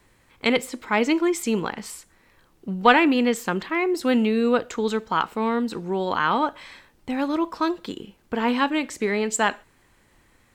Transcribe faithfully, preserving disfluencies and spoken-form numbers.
And it's surprisingly seamless. What I mean is sometimes when new tools or platforms roll out, they're a little clunky, but I haven't experienced that.